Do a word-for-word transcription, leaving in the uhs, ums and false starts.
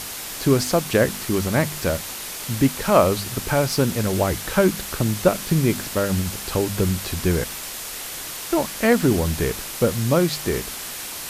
to a subject who was an actor, because the person in a white coat conducting the experiment told them to do it. Not everyone did, but most did.